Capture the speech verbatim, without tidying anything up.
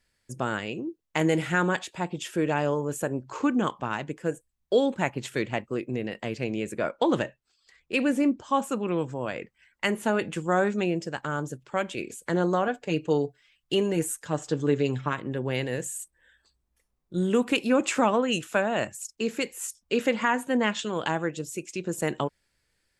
buying, and then how much packaged food I all of a sudden could not buy because all packaged food had gluten in it eighteen years ago, all of it. It was impossible to avoid. And so it drove me into the arms of produce. And a lot of people in this cost of living heightened awareness, look at your trolley first. If it's if it has the national average of sixty percent